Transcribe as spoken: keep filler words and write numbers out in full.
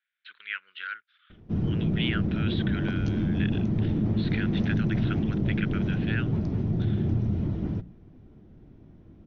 Seconde Guerre mondiale, on oublie un peu ce que le, le ce qu'un dictateur d'extrême droite était capable de faire.